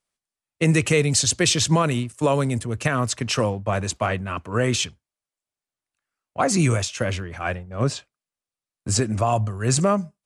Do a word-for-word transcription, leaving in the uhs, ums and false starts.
indicating suspicious money flowing into accounts controlled by this Biden operation. Why is the U S Treasury hiding those? Does it involve Burisma?